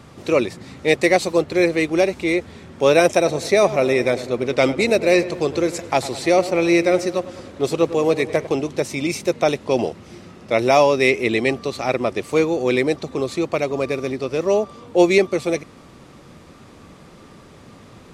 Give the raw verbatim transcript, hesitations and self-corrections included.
Controles, en este caso controles vehiculares que podrán estar asociados a la ley de tránsito, pero también a través de estos controles asociados a la ley de tránsito nosotros podemos detectar conductas ilícitas tales como traslado de elementos, armas de fuego o elementos conocidos para cometer delitos de robo, o bien personas que